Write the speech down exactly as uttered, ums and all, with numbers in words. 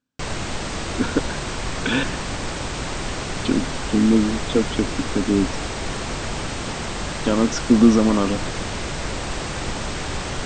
Çok, kendine çok çok dikkat et. Canın sıkıldığı zaman ara.